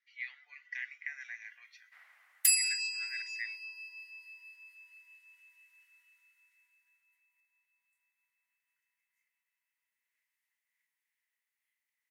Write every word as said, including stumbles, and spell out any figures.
Región volcánica de la Garrocha, en la zona de la selva.